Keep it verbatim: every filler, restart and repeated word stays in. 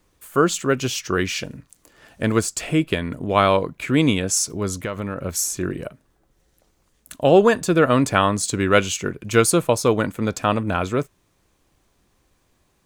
first registration and was taken while Quirinius was governor of Syria. All went to their own towns to be registered. Joseph also went from the town of Nazareth